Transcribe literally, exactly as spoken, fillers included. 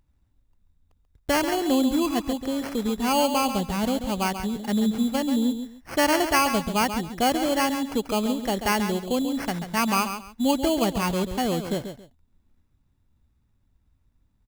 તેમણે નોંધ્યું હતું કે સુવિધાઓમાં વધારો થવાથી અને જીવનની સરળતા વધવાથી કરવેરાની ચૂકવણી કરતા લોકોની સંખ્યામાં મોટો વધારો થયો છે.